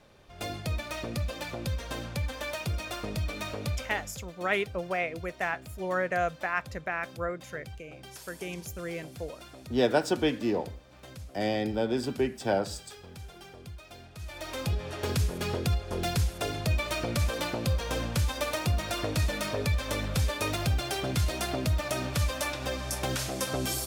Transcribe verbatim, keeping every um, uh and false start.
Test right away with that Florida back-to-back road trip games for games three and four. Yeah, that's a big deal. And that is a big test.